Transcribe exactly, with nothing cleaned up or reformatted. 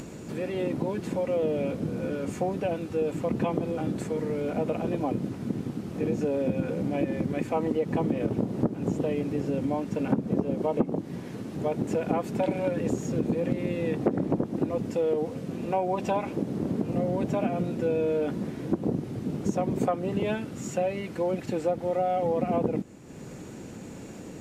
Very good for uh, uh, food and uh, for camel and for uh, other animal. There is uh, my my family come here and stay in this uh, mountain and this uh, valley. But uh, after it's very not uh, no water, no water, and uh, some familiar say going to Zagora or other